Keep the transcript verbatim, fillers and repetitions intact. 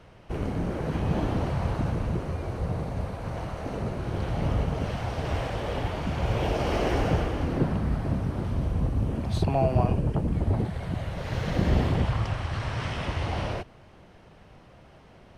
Small one.